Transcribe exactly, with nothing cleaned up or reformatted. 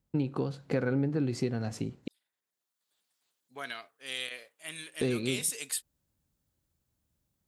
únicos que realmente lo hicieran así. Bueno, eh, en, en eh, lo que es... Exp-